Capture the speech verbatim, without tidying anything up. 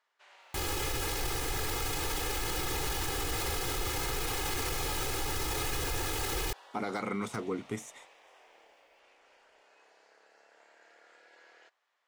Para agarrarnos a golpes.